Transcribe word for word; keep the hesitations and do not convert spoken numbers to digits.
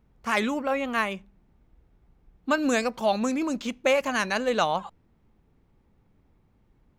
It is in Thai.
ถ่ายรูปแล้วยังไงมันเหมือนกับของมึงที่มึงคิดเป๊ะขนาดนั้นเลยเหรอ